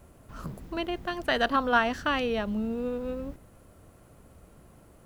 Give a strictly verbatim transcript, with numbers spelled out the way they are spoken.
ไม่ได้ตั้งใจจะทำร้ายใครอ่ะมึง